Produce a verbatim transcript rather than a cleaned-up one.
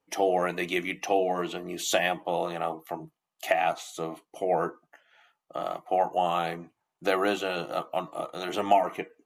tour, and they give you tours and you sample, you know, from casks of port, uh, port wine. There is a, a, a there's a market